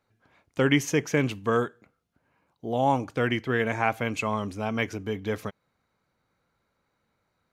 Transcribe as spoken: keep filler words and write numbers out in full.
thirty-six inch vert, long thirty-three and a half inch arms, and that makes a big difference.